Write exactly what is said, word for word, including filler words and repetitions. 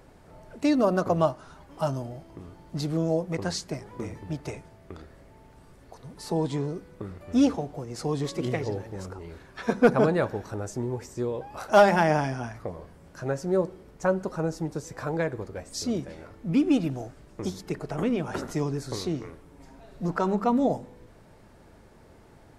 っていうのはなんかまああの自分をメタ視点で見てこの操縦いい方向に操縦していきたいじゃないですか。たまにはこう悲しみも必要。はいはいはいはい。悲しみをちゃんと悲しみとして考えることが必要みたいな。ビビりも生きていくためには必要ですし、ムカムカも